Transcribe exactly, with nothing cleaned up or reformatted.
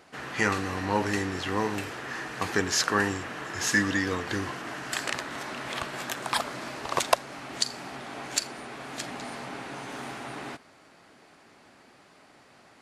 He don't know I'm over here in this room. I'm finna scream and see what he gonna do.